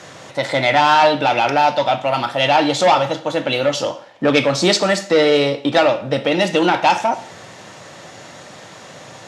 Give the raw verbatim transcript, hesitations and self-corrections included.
general, bla, bla, bla, toca el programa general y eso a veces puede ser peligroso. Lo que consigues con este... Y claro, dependes de una caja